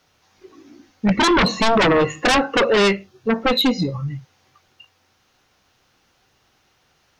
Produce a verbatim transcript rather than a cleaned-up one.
Il primo simbolo estratto è la precisione.